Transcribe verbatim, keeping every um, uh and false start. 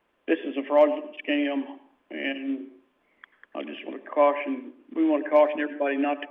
this is a fraudulent scam, and I just want to caution, we want to caution everybody not to